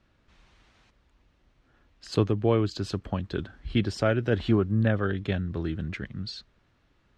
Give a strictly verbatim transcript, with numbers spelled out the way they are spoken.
So the boy was disappointed. He decided that he would never again believe in dreams.